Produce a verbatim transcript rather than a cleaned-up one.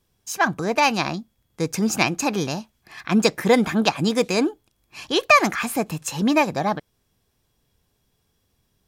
시방 뭐다냐? 너 정신 안 차릴래? 앉아 그런 단계 아니거든. 일단은 가서 대 재미나게 놀아볼.